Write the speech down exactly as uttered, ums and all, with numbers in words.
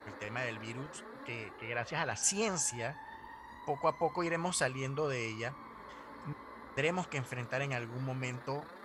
el tema del virus, que, que gracias a la ciencia, poco a poco iremos saliendo de ella. Tendremos que enfrentar en algún momento